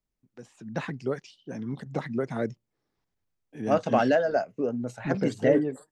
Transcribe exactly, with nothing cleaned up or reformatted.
بس بتضحك دلوقتي، يعني ممكن تضحك دلوقتي عادي اه يعني. طبعا، لا لا لا، المسرحيات بالذات متخيل